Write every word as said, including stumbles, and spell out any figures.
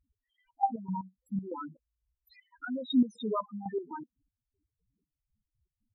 Our mission is to welcome everyone.